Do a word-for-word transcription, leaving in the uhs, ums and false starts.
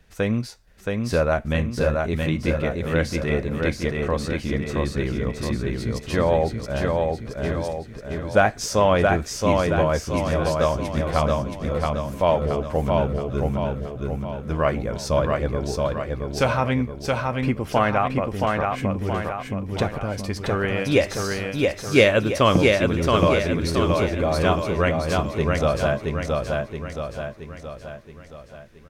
things. Things. So that meant that, that if he did get arrested and did get prosecuted, he would lose his job, job, job. That side of his life is now starting to become, become far more prominent than, than the radio side ever was. So having, so having people find out, people find out, people find out, jeopardised his career. Yes, yes, yeah. At the time, yeah, at the time, yeah, he was still going up the ranks, things like that, things like that, things like that, things like that, things like that.